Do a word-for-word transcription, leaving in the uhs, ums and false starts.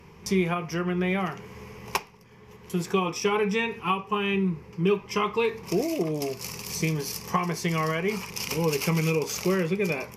See how German they are. This one's called Schottingen Alpine Milk Chocolate. Ooh, seems promising already. Oh, they come in little squares. Look at that.